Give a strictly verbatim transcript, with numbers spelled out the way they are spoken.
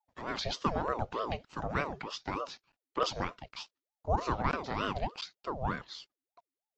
en el sistema monoclínic formant cristalls prismàtics, colors blans elèctrics tabulars.